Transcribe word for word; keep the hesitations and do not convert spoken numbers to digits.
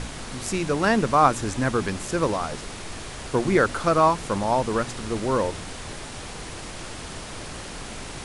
You see, the land of Oz has never been civilized, for we are cut off from all the rest of the world.